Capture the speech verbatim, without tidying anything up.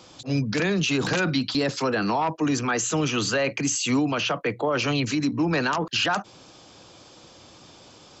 um grande hub que é Florianópolis, mas São José, Criciúma, Chapecó, Joinville e Blumenau já